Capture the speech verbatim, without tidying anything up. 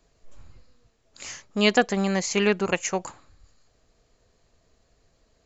нет это не насилие дурачок